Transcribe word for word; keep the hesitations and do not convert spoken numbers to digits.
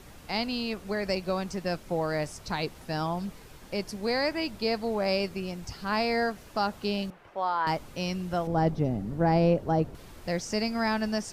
any where they go into the forest type film, it's where they give away the entire fucking plot in the legend, right? Like, they're sitting around in this